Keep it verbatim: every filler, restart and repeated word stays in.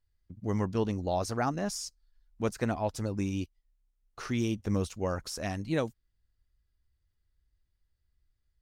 when we're building laws around this, what's going to ultimately create the most works. And, you know,